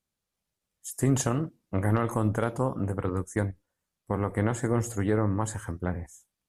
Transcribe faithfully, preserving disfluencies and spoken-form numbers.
Stinson ganó el contrato de producción, por lo que no se construyeron más ejemplares.